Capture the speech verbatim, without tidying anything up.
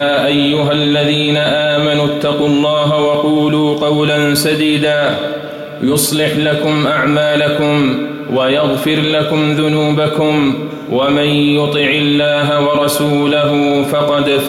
يا أيها الذين آمنوا اتقوا الله وقولوا قولا سديدا يصلح لكم أعمالكم ويغفر لكم ذنوبكم ومن يطع الله ورسوله فقد